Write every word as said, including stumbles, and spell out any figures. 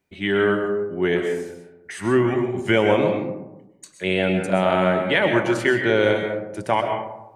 here with Drew Willem, and uh, yeah, we're just here to, to talk